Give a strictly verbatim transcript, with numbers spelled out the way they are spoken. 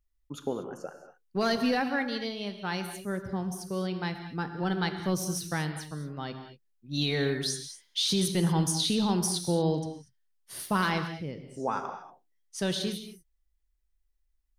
homeschooling my son. Well, if you ever need any advice for homeschooling, my, my one of my closest friends from like years, she's been home. She homeschooled five kids. Wow. So she's